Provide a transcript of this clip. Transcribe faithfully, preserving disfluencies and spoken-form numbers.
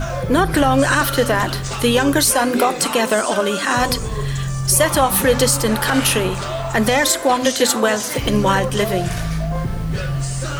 Not long after that, the younger son got together all he had, set off for a distant country, and there squandered his wealth in wild living.